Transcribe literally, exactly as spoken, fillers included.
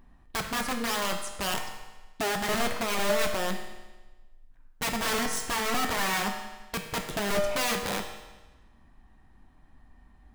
It was a wide spot, over it however, but once found out, it became terrible.